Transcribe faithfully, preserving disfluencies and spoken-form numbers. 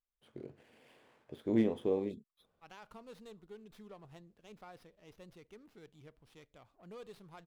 Parce que, parce que oui, en soi, oui. Og der er kommet sådan en begyndende tvivl om, om han rent faktisk er i stand til at gennemføre de her projekter. Og noget af det, som har